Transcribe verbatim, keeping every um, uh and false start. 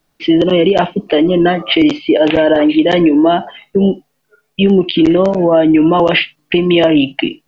Amasezerano yari afitanye na Chelsea azarangira nyuma y'umukino wa nyuma wa Premier League